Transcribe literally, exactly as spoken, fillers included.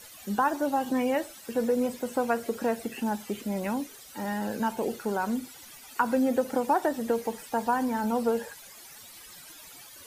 Bardzo ważne jest, żeby nie stosować supresji przy nadciśnieniu, na to uczulam, aby nie doprowadzać do powstawania nowych